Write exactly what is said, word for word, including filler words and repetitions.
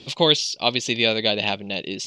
Of course, obviously the other guy they have in net is